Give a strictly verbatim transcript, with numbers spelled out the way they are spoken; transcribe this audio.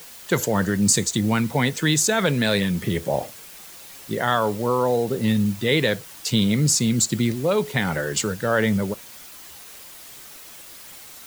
to four hundred sixty-one point three seven million people. The Our World in Data team seems to be low counters regarding the